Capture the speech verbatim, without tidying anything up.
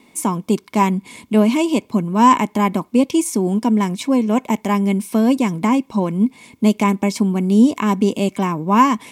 สองติดกันโดยให้เหตุผลว่าอัตราดอกเบี้ยที่สูงกำลังช่วยลดอัตราเงินเฟ้ออย่างได้ผลในการประชุมวันนี้ อาร์ บี เอ กล่าวว่า